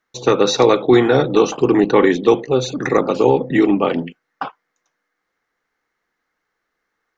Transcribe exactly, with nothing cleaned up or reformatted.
Consta de sala-cuina, dos dormitoris dobles, rebedor i un bany.